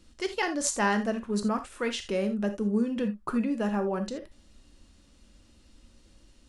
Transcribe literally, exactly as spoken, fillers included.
Did he understand that it was not fresh game but the wounded kudu that I wanted?